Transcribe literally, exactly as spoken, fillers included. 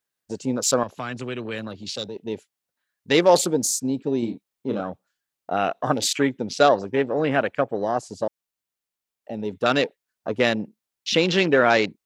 the team that somehow finds a way to win. Like you said, they, they've they've also been sneakily, you know, uh, on a streak themselves. Like they've only had a couple losses, and they've done it again, changing their